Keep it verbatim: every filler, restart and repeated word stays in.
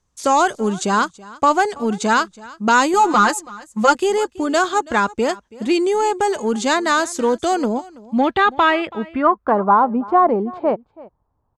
સૌર ઊર્જા, પવન ઊર્જા, બાયોમાસ વગેરે પુનઃપ્રાપ્ય રિન્યુએબલ ઊર્જાના સ્રોતોનો મોટા પાયે ઉપયોગ કરવા વિચારેલ છે.